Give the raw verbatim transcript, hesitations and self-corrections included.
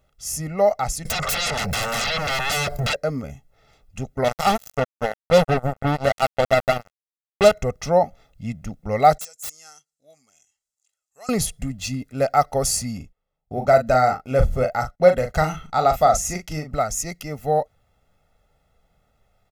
si lɔ asitutu ɖe eme. Dukplɔla tɔtɔ ƒe hoʋiʋli le akɔdada kple tɔtrɔ yi dukplɔla tiatia wo me. Rawlings ɖu dzi le akɔ si wògada le ƒe akpe ɖeka alafa asieke bla asieke vɔ